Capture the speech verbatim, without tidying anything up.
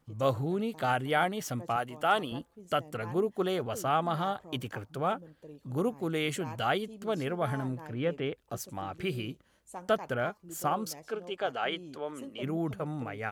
बहूनि कार्याणि सम्पादितानि तत्र गुरुकुले वसामः इति कृत्वा गुरुकुलेषु दायित्वनिर्वहणं क्रियते अस्माभिः तत्र सांस्कृतिकदायित्वं निरूढं मया